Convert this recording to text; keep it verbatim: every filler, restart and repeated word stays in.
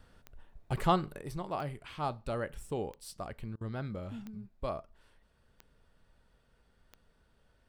I can't, it's not that I had direct thoughts that I can remember, mm-hmm. but